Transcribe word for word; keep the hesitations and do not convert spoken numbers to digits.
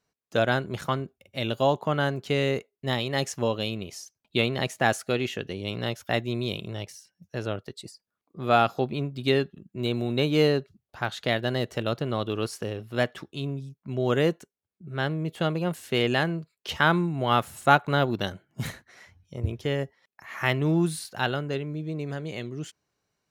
دارن میخوان القا کنن که نه این عکس واقعی نیست، یا این عکس دستکاری شده، یا این عکس قدیمیه، این عکس هزار تا چیز. و خب این دیگه نمونه پخش کردن اطلاعات نادرسته و تو این مورد من میتونم بگم فعلا کم موفق نبودن. یعنی که هنوز الان داریم میبینیم، همین امروز